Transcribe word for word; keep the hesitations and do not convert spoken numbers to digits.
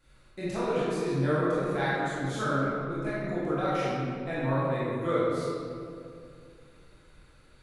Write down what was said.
Intelligence is narrowed to the factors concerned with technical production and marketing of goods.